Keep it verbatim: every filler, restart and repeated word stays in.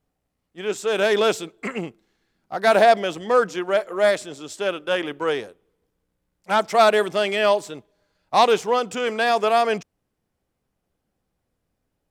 You just said, hey, listen, I got to have them as emergency rations instead of daily bread. I've tried everything else, and I'll just run to him now that I'm in